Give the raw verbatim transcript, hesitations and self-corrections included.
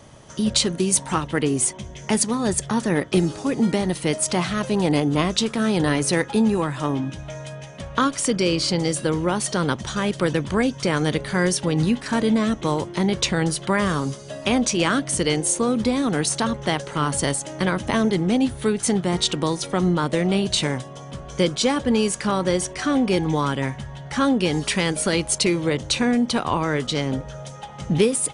Each of these properties, as well as other important benefits to having an Enagic ionizer in your home. Oxidation is the rust on a pipe or the breakdown that occurs when you cut an apple and it turns brown. Antioxidants slow down or stop that process and are found in many fruits and vegetables from Mother Nature. The Japanese call this Kangen water. Kangen translates to return to origin. This